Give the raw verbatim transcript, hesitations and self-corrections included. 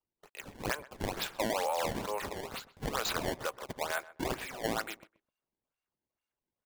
If you can, please follow all socials, press hold up the plan if you want to be